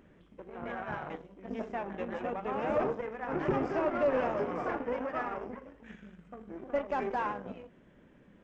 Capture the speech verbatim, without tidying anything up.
Nie sam dobrał. Nie sam dobrał. Per Cardano.